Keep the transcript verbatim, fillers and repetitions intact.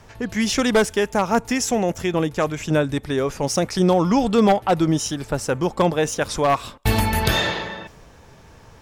Et puis Cholet Basket a raté son entrée dans les quarts de finale des playoffs en s'inclinant lourdement à domicile face à Bourg-en-Bresse hier soir.